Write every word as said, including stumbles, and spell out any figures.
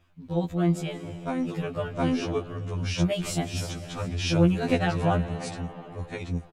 both went in. You could have gone one. Makes sense. But when you look at that run,